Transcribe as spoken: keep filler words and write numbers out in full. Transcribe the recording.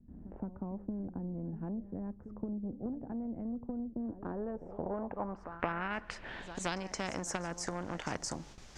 verkaufen an den Handwerkskunden und an den Endkunden. Alles rund ums Bad, Sanitärinstallation und Heizung.